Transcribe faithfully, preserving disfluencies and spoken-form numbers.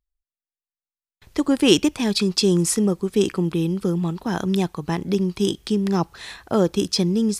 Thưa quý vị, tiếp theo chương trình xin mời quý vị cùng đến với món quà âm nhạc của bạn Đinh Thị Kim Ngọc ở thị trấn Ninh